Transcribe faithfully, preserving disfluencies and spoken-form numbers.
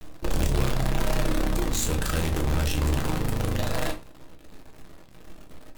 Secret de magie.